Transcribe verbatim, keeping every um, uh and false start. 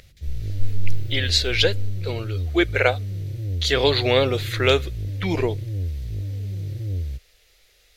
Il se jette dans le Huebra qui rejoint le fleuve Douro.